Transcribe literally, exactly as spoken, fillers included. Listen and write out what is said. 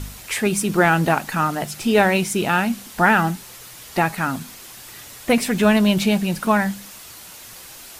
tracy brown dot com. That's T R A C I Brown dot com. Thanks for joining me in Champions Corner.